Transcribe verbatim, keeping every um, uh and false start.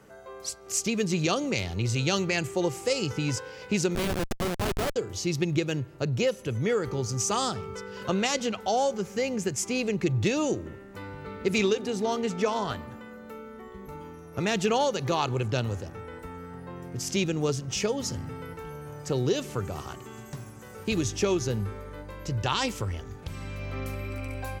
Stephen's a young man. He's a young man full of faith. He's, he's a man unlike others. He's been given a gift of miracles and signs. Imagine all the things that Stephen could do if he lived as long as John. Imagine all that God would have done with him. But Stephen wasn't chosen to live for God. He was chosen to die for him.